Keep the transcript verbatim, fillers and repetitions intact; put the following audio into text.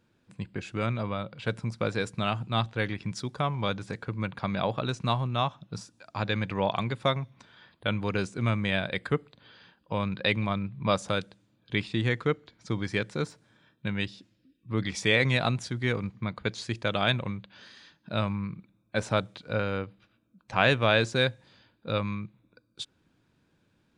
nicht beschwören, aber schätzungsweise erst nach, nachträglich hinzukam, weil das Equipment kam ja auch alles nach und nach. Es hat er mit Raw angefangen, dann wurde es immer mehr equipped und irgendwann war es halt richtig equipped, so wie es jetzt ist, nämlich wirklich sehr enge Anzüge und man quetscht sich da rein und ähm, es hat äh, teilweise ähm,